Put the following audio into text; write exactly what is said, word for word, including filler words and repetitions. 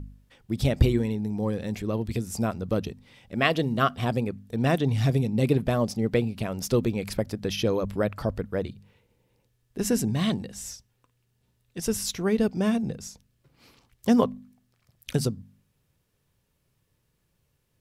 We can't pay you anything more than entry level because it's not in the budget. Imagine not having a imagine having a negative balance in your bank account and still being expected to show up red carpet ready. This is madness. It's a straight up madness. And look, there's a